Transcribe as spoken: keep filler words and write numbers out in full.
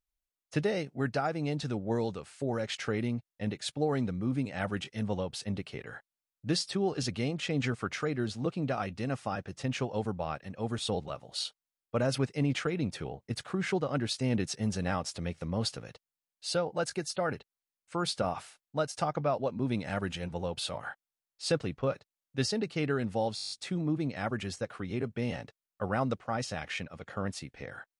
Today, we're diving into the world of Forex trading and exploring the Moving Average Envelopes Indicator. This tool is a game-changer for traders looking to identify potential overbought and oversold levels. But as with any trading tool, it's crucial to understand its ins and outs to make the most of it. So let's get started. First off, let's talk about what moving average envelopes are. Simply put, this indicator involves two moving averages that create a band around the price action of a currency pair.